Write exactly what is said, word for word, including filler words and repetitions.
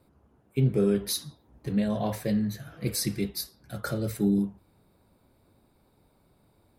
In birds, the male often exhibits a colorful